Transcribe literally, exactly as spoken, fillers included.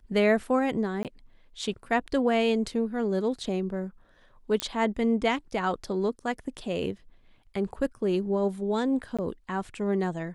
Therefore at night she crept away into her little chamber, which had been decked out to look like the cave, and quickly wove one coat after another.